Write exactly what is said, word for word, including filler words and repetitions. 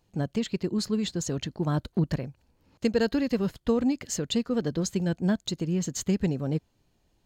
на тешките услови што се очекуваат утре. Температурите во вторник се очекува да достигнат над четириесет степени во некои